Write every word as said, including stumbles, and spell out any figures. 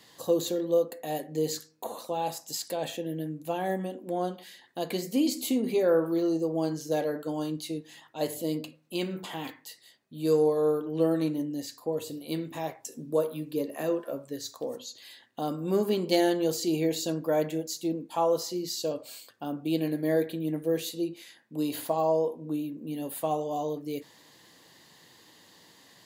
closer look at this class discussion and environment one, because uh, these two here are really the ones that are going to, I think, impact your learning in this course and impact what you get out of this course. Um, moving down, you'll see here some graduate student policies. So, um, being an American university, we follow we you know follow all of the